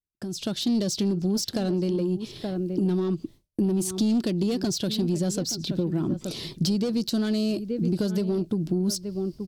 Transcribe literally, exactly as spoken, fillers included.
construction industry ਨੂੰ boost ਕਰਨ ਦੇ ਲਈ ਨਵਾਂ ਨਵੀਂ ਸਕੀਮ ਕੱਢੀ ਹੈ ਕੰਸਟਰਕਸ਼ਨ ਵੀਜ਼ਾ ਸਬਸਿਡੀ ਪ੍ਰੋਗਰਾਮ, ਜਿਹਦੇ ਵਿੱਚ ਉਹਨਾਂ ਨੇ because they want to boost